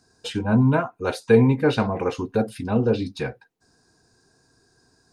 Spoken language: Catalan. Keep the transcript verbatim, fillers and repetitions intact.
relacionant-ne les tècniques amb el resultat final desitjat.